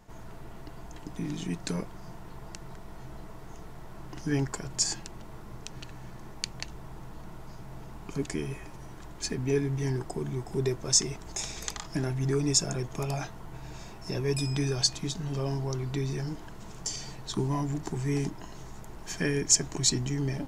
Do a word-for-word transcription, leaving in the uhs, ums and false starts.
dix-huit heures vingt-quatre. Ok, c'est bien le bien le code, le code est passé. Mais la vidéo ne s'arrête pas là. Il y avait dit deux astuces, nous allons voir le deuxième. Souvent vous pouvez faire cette procédure, mais